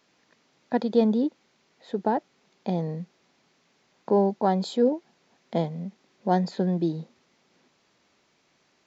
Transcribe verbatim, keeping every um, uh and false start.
Saktiandi Supaat and Goh Guan Siew and Wan Soon Bee